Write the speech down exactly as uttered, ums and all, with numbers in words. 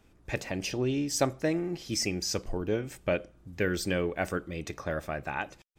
potentially something. He seems supportive, but there's no effort made to clarify that.